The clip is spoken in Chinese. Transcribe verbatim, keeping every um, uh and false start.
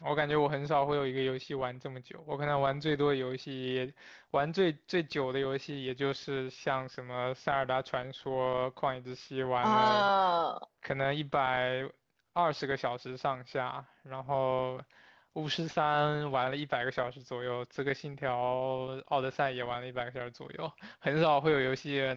我感觉我很少会有一个游戏玩这么久，我可能玩最多的游戏，玩最最久的游戏，也就是像什么《塞尔达传说》《旷野之息》玩了啊，可能一百二十个小时上下，然后巫师三玩了一百个小时左右，这个信条、奥德赛也玩了一百个小时左右，很少会有游戏